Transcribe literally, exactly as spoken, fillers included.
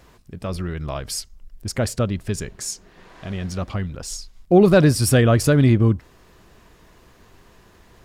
It does ruin lives. This guy studied physics, and he ended up homeless. All of that is to say, like so many people,